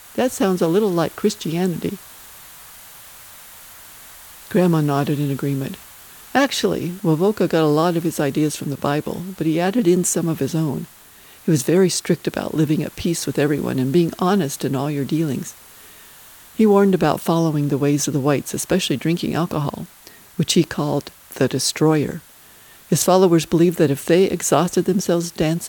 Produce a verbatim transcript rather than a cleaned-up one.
That sounds a little like Christianity." Grandma nodded in agreement. Actually, Wovoka got a lot of his ideas from the Bible, but he added in some of his own. He was very strict about living at peace with everyone and being honest in all your dealings. He warned about following the ways of the whites, especially drinking alcohol, which he called the destroyer. His followers believed that if they exhausted themselves dancing,